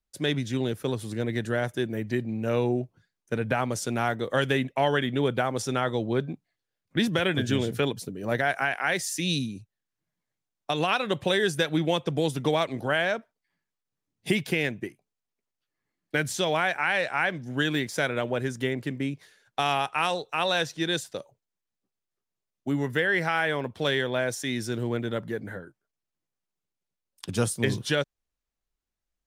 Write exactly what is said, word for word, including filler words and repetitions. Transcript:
maybe Julian Phillips was going to get drafted and they didn't know that Adama Sanago, or they already knew Adama Sanago wouldn't. But he's better than Julian Phillips to me. Like I, I, I see a lot of the players that we want the Bulls to go out and grab, he can be. And so I, I, I'm really excited on what his game can be. Uh, I'll, I'll ask you this though. We were very high on a player last season who ended up getting hurt. Justin, it's just